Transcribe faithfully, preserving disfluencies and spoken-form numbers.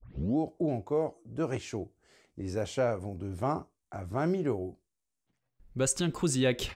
ou encore de réchaud. Les achats vont de vingt à vingt mille euros. Bastien Crouzillac.